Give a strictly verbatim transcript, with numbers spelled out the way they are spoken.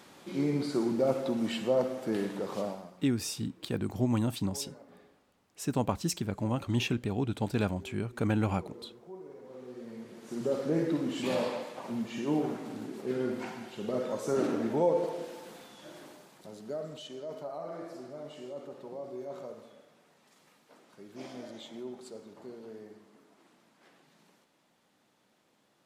Et aussi qui a de gros moyens financiers. C'est en partie ce qui va convaincre Michel Perrault de tenter l'aventure, comme elle le raconte.